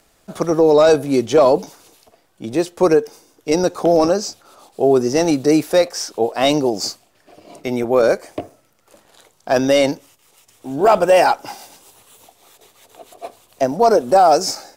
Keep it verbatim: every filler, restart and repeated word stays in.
Put it all over your job. You just put it in the corners or where there's any defects or angles in your work, and then rub it out. And what it does